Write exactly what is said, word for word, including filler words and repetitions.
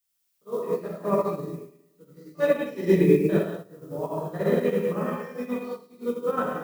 So it's across the. So despite its heavy weight, the dynamic branch is of sixty kilograms.